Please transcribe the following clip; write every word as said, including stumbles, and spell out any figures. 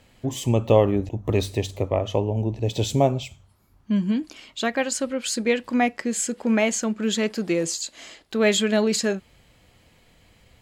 o somatório do preço deste cabaz ao longo destas semanas. Uhum. Já agora só para perceber como é que se começa um projeto destes. Tu és jornalista